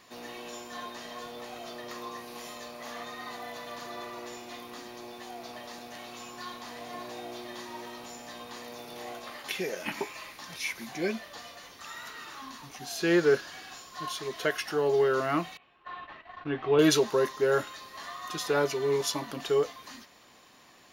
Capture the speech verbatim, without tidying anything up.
Okay, that should be good. You can see the nice little texture all the way around. And the glaze will break there. Just adds a little something to it.